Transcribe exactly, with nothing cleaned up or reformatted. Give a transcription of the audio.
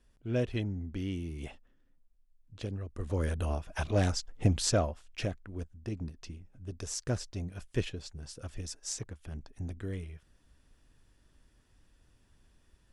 "Let him be." General Pervoyedov at last himself checked with dignity the disgusting officiousness of his sycophant in the grave.